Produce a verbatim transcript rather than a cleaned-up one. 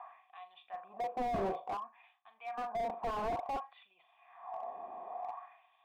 Eine stabile Vorrichtung, an der man seine Zähne festschließt.